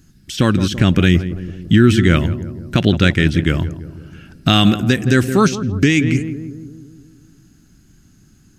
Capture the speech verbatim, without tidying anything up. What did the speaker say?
started this company years ago, a couple of decades ago. Um, they, their first big